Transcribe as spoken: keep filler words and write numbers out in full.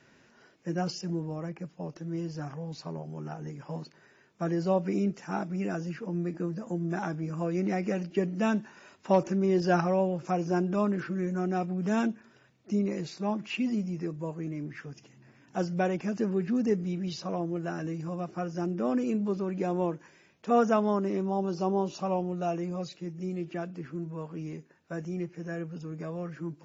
به دست مبارک فاطمه زهرا سلام الله علیها و لذا به این تعبیر ازش ام ام ابیها، یعنی اگر جدا فاطمه زهرا و فرزندانشون اینا نبودن دین اسلام چیزی دیده باقی نمیشد که. از برکت وجود بیبی بی سلام الله علیها و فرزندان این بزرگوار تا زمان امام زمان سلام الله علیه هاست که دین جدشون باقیه و دین پدر بزرگوارشون